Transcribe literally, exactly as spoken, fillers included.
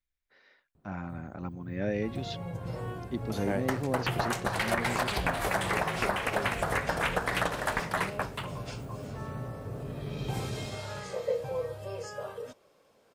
a, a la moneda de ellos. Y pues ahí me dijo varias cositas. Una vez hizo como